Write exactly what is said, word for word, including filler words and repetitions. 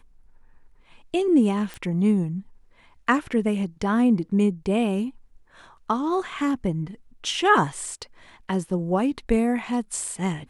In the afternoon, after they had dined at midday, all happened just as the White Bear had said.